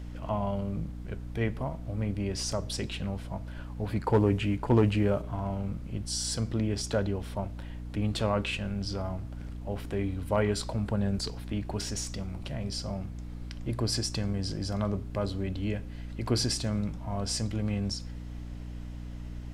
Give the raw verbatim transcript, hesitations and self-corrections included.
um, a paper, or maybe a subsection of um, of ecology. Ecology, um, it's simply a study of um, the interactions um, of the various components of the ecosystem. Okay, so ecosystem is, is another buzzword here. Ecosystem uh, simply means